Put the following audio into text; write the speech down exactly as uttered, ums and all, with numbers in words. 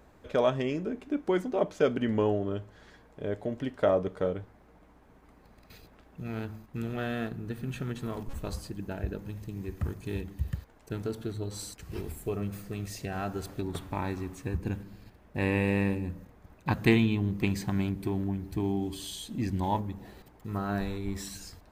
aquela renda que depois não dá pra você abrir mão, né? É complicado, cara. Não é, não é, definitivamente não é algo fácil de lidar e dá pra entender, porque tantas pessoas tipo, foram influenciadas pelos pais, etcétera, é, a terem um pensamento muito snob, mas